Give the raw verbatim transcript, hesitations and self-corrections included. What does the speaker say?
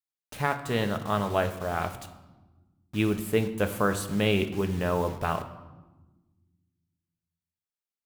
Captain on a life raft. You would think the first mate would know about